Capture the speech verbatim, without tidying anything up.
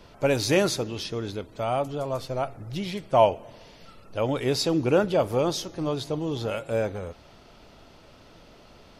presença dos senhores deputados ela será digital. Então, esse é um grande avanço que nós estamos é,